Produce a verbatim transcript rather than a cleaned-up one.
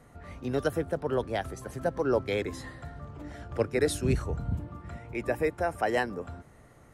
Y no te acepta por lo que haces, te acepta por lo que eres. Porque eres su hijo. Y te acepta fallando.